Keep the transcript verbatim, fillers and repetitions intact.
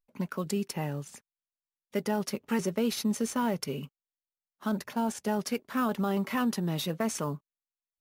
Technical details. The Deltic Preservation Society. Hunt-class Deltic-powered mine countermeasure vessel.